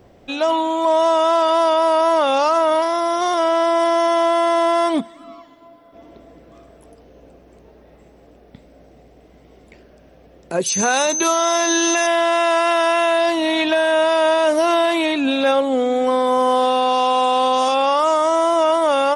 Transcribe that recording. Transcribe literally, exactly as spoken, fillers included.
الله أشهد أن لا إله إلا الله